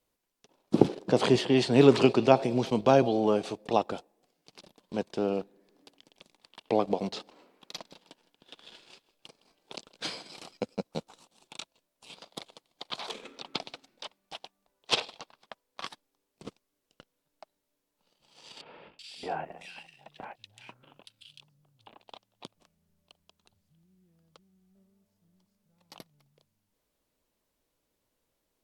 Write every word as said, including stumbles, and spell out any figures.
Ik had gisteren een hele drukke dag. Ik moest mijn Bijbel even plakken. Met uh, plakband. Ja, ja, ja, ja, ja.